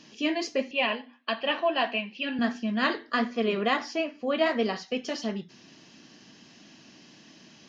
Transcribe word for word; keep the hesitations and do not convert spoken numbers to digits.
Edición especial atrajo la atención nacional al celebrarse fuera de las fechas habituales.